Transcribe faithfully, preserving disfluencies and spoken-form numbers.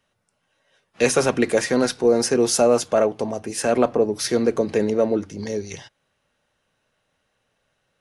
Estas aplicaciones pueden ser usadas para automatizar la producción de contenido multimedia.